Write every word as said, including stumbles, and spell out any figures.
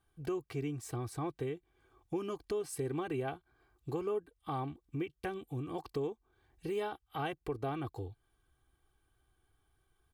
ᱫᱚ ᱠᱤᱨᱤᱧ ᱥᱟᱣ ᱥᱟᱣᱛᱮ ᱩᱱ ᱚᱠᱛᱚ ᱥᱮᱨᱢᱟ ᱨᱮᱭᱟᱜ ᱜᱚᱞᱚᱰ ᱟᱢ ᱢᱤᱫᱴᱟᱝ ᱩᱱ ᱚᱠᱛᱚ ᱨᱮᱭᱟᱜ ᱟᱭ ᱯᱨᱚᱫᱟᱱ ᱟᱠᱚ ᱾